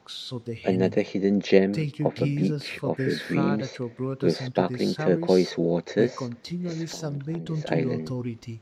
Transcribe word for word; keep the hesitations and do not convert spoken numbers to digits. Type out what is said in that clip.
Another hidden gem of a beach of your dreams with sparkling turquoise waters is found on this island.